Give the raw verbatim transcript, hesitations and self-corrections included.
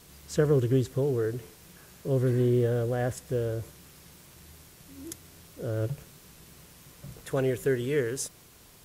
several degrees poleward over the uh, last uh, uh, twenty or thirty years.